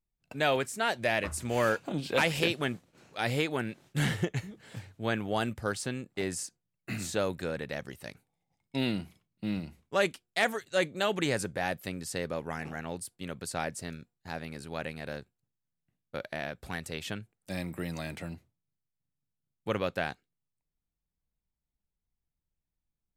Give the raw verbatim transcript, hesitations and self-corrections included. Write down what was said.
No, it's not that. It's more. I hate when I hate when when one person is so good at everything. Mm, mm. Like every like nobody has a bad thing to say about Ryan Reynolds, you know, besides him having his wedding at a, a, a plantation and Green Lantern. What about that?